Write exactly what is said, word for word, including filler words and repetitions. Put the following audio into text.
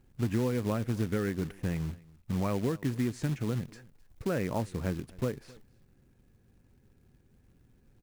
The joy of life is a very good thing, and while work is the essential in it, play also has its place.